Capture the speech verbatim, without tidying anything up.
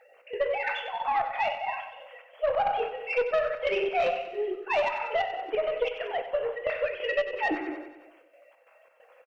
to the National Archives. So what these papers did he take? I asked him the other day, I'm like, what is the Declaration of Independence?